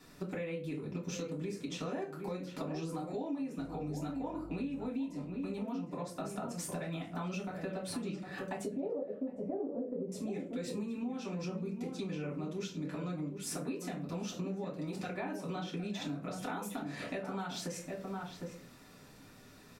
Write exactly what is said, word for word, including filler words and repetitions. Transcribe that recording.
прореагирует. Ну, потому что это близкий человек, какой-то там уже знакомый, знакомый знакомых, мы его видим, мы не можем просто остаться в стороне, нам нужно как-то это обсудить. А теперь весь мир. То есть мы не можем уже быть такими же равнодушными ко многим событиям, потому что, ну вот, они вторгаются в наше личное пространство, это наш сосед, это наш сосед.